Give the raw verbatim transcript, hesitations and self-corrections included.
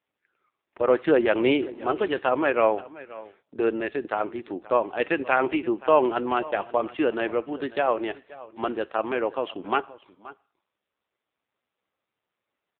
พอเราเชื่ออย่างนี้มันก็จะทำให้เราเดินในเส้นทางที่ถูกต้องไอ้เส้นทางที่ถูกต้องอันมาจากความเชื่อในพระพุทธเจ้าเนี่ยมันจะทำให้เราเข้าสู่มรรค